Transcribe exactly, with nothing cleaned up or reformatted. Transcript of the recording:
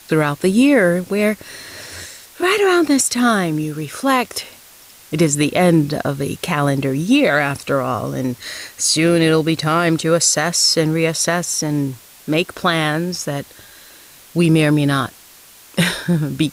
throughout the year where right around this time you reflect. It is the end of a calendar year after all, and soon it'll be time to assess and reassess and make plans that we may or may not be